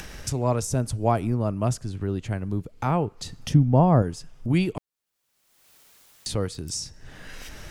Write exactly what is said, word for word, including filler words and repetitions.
makes a lot of sense why Elon Musk is really trying to move out to Mars. We are sources.